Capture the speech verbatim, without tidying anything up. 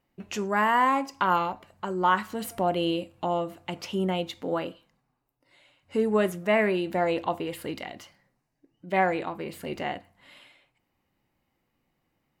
dragged up a lifeless body of a teenage boy who was very, very obviously dead. Very obviously dead.